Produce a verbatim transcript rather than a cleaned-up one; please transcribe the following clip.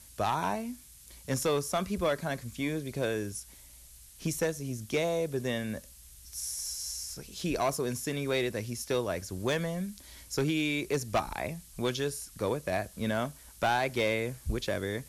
bi. And so some people are kind of confused because he says that he's gay, but then he also insinuated that he still likes women. So he is bi. We'll just go with that, you know? Bi, gay, whichever.